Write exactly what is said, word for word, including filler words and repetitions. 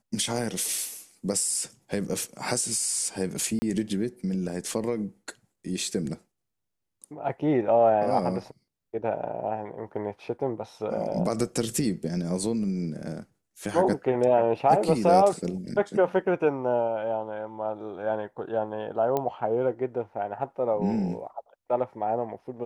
مش عارف، بس هيبقى ف- حاسس هيبقى فيه ريدج بيت من اللي هيتفرج يشتمنا. اكيد اه، يعني لو حد اه. سمع كده يعني ممكن يتشتم، بس آه، بعد الترتيب يعني اظن ان آه، في حاجات ممكن يعني مش عارف، بس اكيد هو هتخلينا نشوف. فكرة فكرة ان يعني ما ال- يعني ك- يعني لعيبة محيرة جدا، فيعني حتى امم. لو حد اختلف معانا المفروض